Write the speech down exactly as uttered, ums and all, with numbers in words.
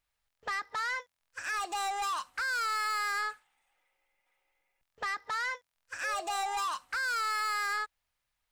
Papa, ada W A. Papa, ada W A.